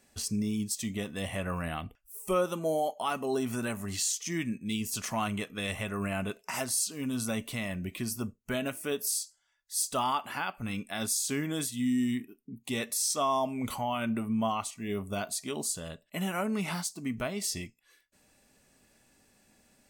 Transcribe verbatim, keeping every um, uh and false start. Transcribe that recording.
needs to get their head around. Furthermore, I believe that every student needs to try and get their head around it as soon as they can, because the benefits start happening as soon as you get some kind of mastery of that skill set. And it only has to be basic.